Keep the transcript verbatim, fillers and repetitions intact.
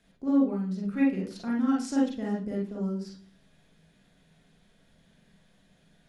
Glowworms and crickets are not such bad bedfellows.